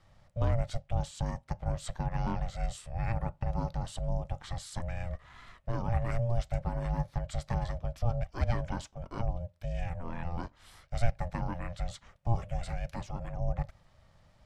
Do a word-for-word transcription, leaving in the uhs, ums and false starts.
mainitsit tuossa, että pronssikaudella oli siis Euroopan valtavassa muutoksessa, niin mä olen vähän muistiinpanoja laittanut siis tällaisen kuin Suomen ajanlaskun alun tienoilla. Ja sitten tällainen siis Pohjois- ja Itä-Suomen uudet